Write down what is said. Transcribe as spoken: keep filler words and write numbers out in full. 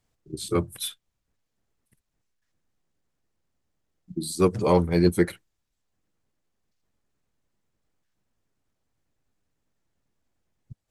بالظبط. بالظبط، اه، هي دي الفكرة.